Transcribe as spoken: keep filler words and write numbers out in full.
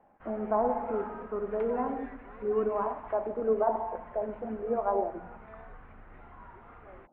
Invasive Surveillance liburuak kapitulu bat eskaintzen dio gaiari.